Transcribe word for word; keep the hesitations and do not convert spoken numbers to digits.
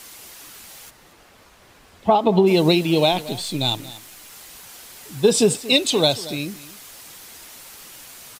Probably a radioactive tsunami. This is interesting